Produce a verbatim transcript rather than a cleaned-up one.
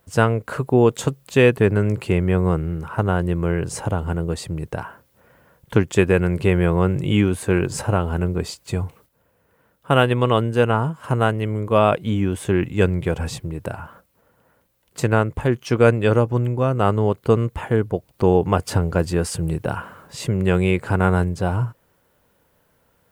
가장 크고 첫째 되는 계명은 하나님을 사랑하는 것입니다. 둘째 되는 계명은 이웃을 사랑하는 것이죠. 하나님은 언제나 하나님과 이웃을 연결하십니다. 지난 팔 주간 여러분과 나누었던 팔복도 마찬가지였습니다. 심령이 가난한 자,